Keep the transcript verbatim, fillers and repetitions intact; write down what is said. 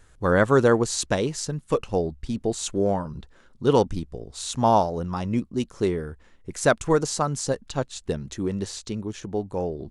Wherever there was space and foothold, people swarmed, little people, small and minutely clear, except where the sunset touched them to indistinguishable gold.